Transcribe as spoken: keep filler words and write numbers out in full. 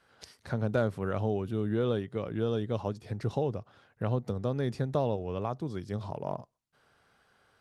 看看大夫，然后我就约了一个约了一个好几天之后的，然后等到那天到了，我的拉肚子已经好了。